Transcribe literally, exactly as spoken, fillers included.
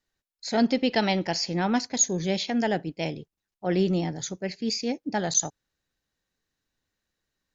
Són típicament carcinomes que sorgeixen de l'epiteli o línia de superfície de la zona.